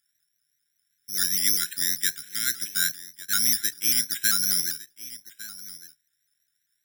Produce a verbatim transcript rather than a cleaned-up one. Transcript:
where the U S we get to five percent, that means that eighty percent of the movie